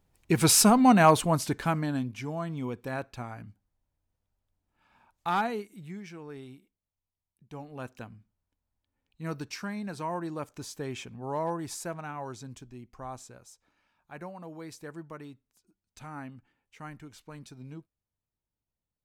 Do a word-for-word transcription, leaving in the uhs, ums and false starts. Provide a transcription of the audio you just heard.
If someone else wants to come in and join you at that time, I usually don't let them. You know, the train has already left the station. We're already seven hours into the process. I don't want to waste everybody's time trying to explain to the new